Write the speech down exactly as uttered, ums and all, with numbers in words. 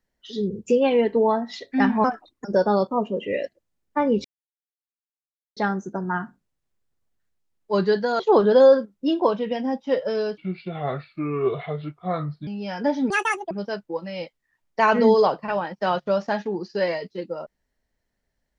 就是你经验越多，是然后能得到的报酬就越多。那你这样子的吗？我觉得，就是我觉得英国这边它确呃，就是还是还是看经验，但是你比如说在国内，大家都老开玩笑说三十五岁这个